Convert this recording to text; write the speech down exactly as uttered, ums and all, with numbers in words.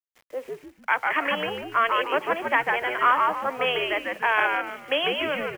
this upcoming on April twenty-second, and also for May, that's um, May and June.